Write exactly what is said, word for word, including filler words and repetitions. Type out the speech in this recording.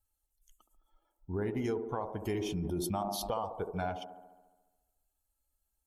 Radio propagation does not stop at national